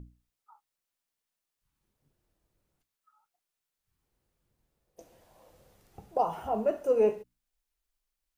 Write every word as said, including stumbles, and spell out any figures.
Bah, ammetto che